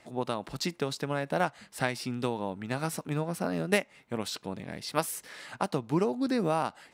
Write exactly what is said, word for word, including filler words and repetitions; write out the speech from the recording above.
ボタンをポチッと押してもらえたら最新動画を見逃さ、見逃さないのでよろしくお願いします。あとブログでは